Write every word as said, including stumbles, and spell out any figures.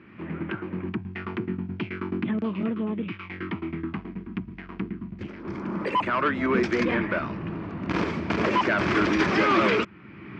Counter U A V inbound. Capture the objective.